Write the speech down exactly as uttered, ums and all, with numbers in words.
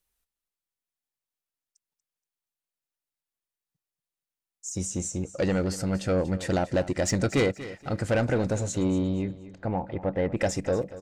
Sí, sí, sí. Oye, me gustó mucho, mucho la plática. Siento que, aunque fueran preguntas así como hipotéticas y todo,